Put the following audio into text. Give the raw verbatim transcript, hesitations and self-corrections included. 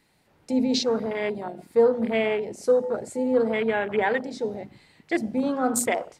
TV show है या film है या सोप सीरियल है या रियलिटी शो है, just being on set